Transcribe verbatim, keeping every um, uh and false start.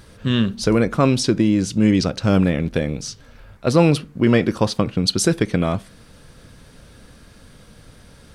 Hmm. So when it comes to these movies like Terminator and things, as long as we make the cost function specific enough,